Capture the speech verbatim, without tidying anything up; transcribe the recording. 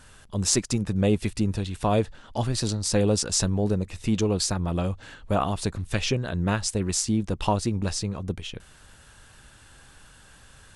On the sixteenth of May fifteen thirty-five, officers and sailors assembled in the Cathedral of Saint Malo, where after confession and mass they received the parting blessing of the bishop.